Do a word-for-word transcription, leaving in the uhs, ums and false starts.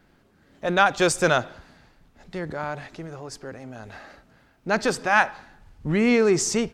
And not just in a, dear God, give me the Holy Spirit, amen. Not just that, really seek